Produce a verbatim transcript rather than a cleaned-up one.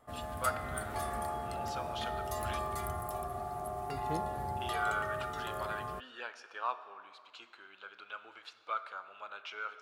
feedback de mon ancien chef de projet. Ok. Et euh, bah, du coup, j'ai parlé avec lui hier, et cetera, pour lui expliquer qu'il avait donné un mauvais feedback à mon manager.